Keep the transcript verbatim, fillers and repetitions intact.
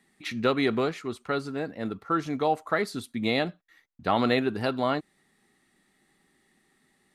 W. Bush was president and the Persian Gulf crisis began, dominated the headlines.